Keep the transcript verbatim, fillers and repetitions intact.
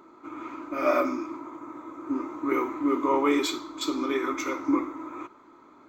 Um, we'll, we'll go away some, some later trip and we'll